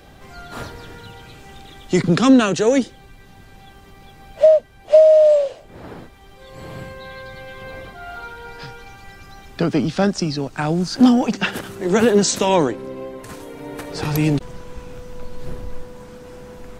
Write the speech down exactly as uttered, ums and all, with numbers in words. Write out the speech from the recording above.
You can come now, Joey. Don't think he fancies your owls? No, I, I read it in a story. So the